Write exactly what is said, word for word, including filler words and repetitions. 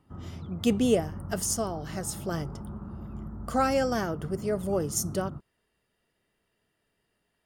Gibeah of Saul has fled. Cry aloud with your voice, daughter.